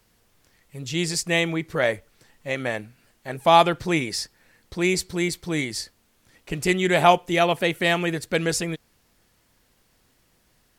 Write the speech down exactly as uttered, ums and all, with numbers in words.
In Jesus' name we pray. Amen. And Father, please, please, please, please, continue to help the L F A family that's been missing.